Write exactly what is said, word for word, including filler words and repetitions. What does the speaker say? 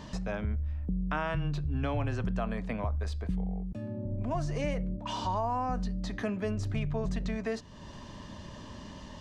them, and no one has ever done anything like this before. Was it hard to convince people to do this?